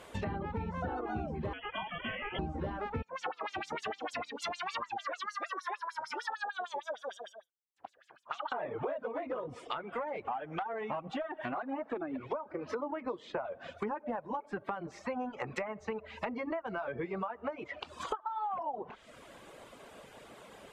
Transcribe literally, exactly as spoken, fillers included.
That'll be so easy. That'll be. Hi, we're the Wiggles. I'm Greg. I'm Murray. I'm Jeff. And I'm Anthony. And welcome to the Wiggles Show. We hope you have lots of fun singing and dancing, and you never know who you might meet. Ho-ho!